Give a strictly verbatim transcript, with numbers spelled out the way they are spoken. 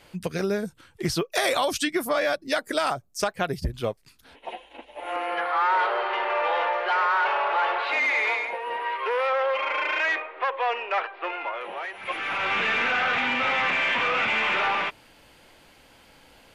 Brille. Ich so, ey, Aufstieg gefeiert? Ja klar. Zack, hatte ich den Job.